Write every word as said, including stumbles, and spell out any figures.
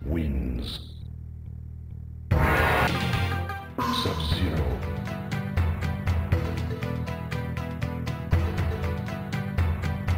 wins. Sub-Zero.